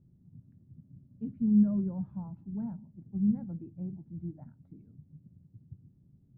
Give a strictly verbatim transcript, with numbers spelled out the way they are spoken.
If you know your heart well, it will never be able to do that to you.